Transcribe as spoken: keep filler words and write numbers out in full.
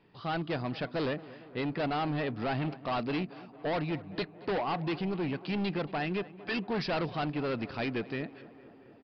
खान के हमशक्ल है, इनका नाम है इब्राहिम कादरी और ये डिक्टो आप देखेंगे तो यकीन नहीं कर पाएंगे, बिल्कुल शाहरुख खान की तरह दिखाई देते हैं।